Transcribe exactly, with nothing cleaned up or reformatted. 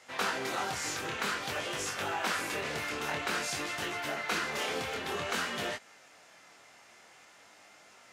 I used to think that